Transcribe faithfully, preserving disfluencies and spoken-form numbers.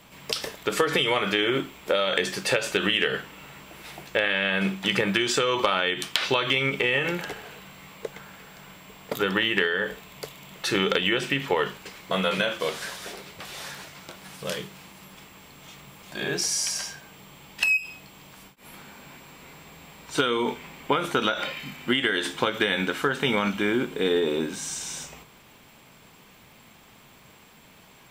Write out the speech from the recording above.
The first thing you want to do uh, is to test the reader. And you can do so by plugging in the reader to a U S B port on the netbook, like this. So once the reader is plugged in, the first thing you want to do is